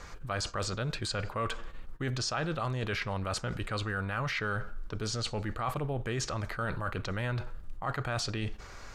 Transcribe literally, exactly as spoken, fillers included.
vice president, who said, quote, "We have decided on the additional investment because we are now sure the business will be profitable based on the current market demand, our capacity,